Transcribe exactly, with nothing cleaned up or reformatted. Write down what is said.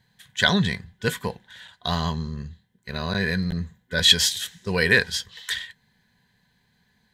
challenging, difficult, um, you know, and that's just the way it is.